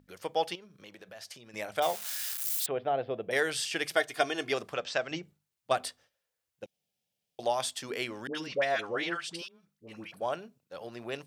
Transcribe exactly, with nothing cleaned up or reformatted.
good football team, maybe the best team in the N F L. So it's not as though the Bears should expect to come in and be able to put up seventy, but the loss to a really bad Raiders team in week one, the only win